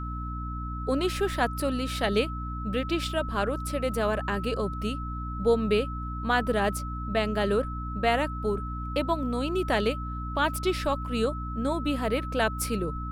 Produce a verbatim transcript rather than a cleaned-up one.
ঊনিশশো সাতচল্লিশ সালে ব্রিটিশরা ভারত ছেড়ে যাওয়ার আগে অবধি বোম্বে, মাদ্রাজ, ব্যাঙ্গালোর, ব্যারাকপুর এবং নৈনিতালে পাঁচটি সক্রিয় নৌবিহারের ক্লাব ছিল।